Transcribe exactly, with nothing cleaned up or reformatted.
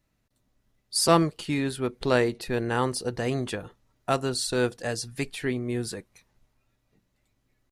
Some cues were played to announce a danger; others served as victory music.